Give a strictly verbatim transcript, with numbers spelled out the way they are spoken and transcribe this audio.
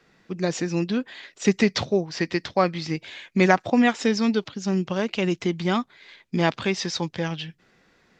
ou de la saison deux, c'était trop, c'était trop abusé. Mais la première saison de Prison Break, elle était bien, mais après, ils se sont perdus.